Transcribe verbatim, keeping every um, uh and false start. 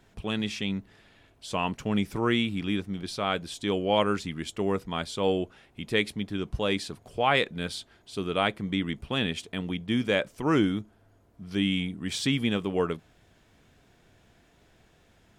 replenishing. Psalm twenty-three, he leadeth me beside the still waters, he restoreth my soul. He takes me to the place of quietness so that I can be replenished, and we do that through the receiving of the Word of God.